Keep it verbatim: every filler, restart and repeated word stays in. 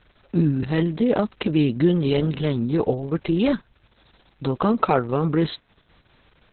uheldig at kviggen går lenge over tida. Da kan kalvene bli